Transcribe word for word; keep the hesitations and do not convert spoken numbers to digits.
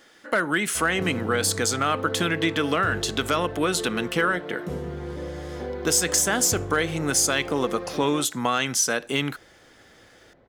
By reframing risk as an opportunity to learn, to develop wisdom and character. The success of breaking the cycle of a closed mindset in